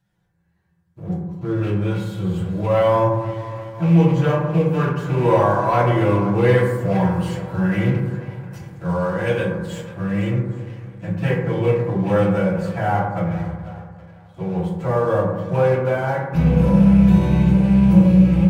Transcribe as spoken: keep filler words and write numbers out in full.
Clear this as well. And we'll jump over to our audio waveform screen, or our edit screen, and take a look at where that's happening. So we'll start our playback.